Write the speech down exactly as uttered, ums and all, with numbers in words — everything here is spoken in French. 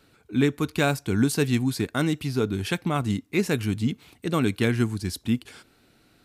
Les podcasts Le Saviez-vous, c'est un épisode chaque mardi et chaque jeudi, et dans lequel je vous explique